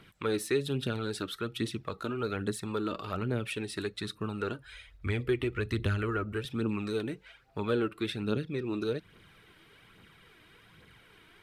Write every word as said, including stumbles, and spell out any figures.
మా SA zone ఛానల్ని subscribe చేసి పక్కనున్న గంట సింబల్లో ఆల్ అనే ఆప్షన్ని సెలెక్ట్ చేసుకోవడం ద్వారా మేము పెట్టే ప్రతి టాలీవుడ్ అప్డేట్స్ మీరు ముందుగానే మొబైల్ నోటిఫికేషన్ ద్వారా మీరు ముందుగానే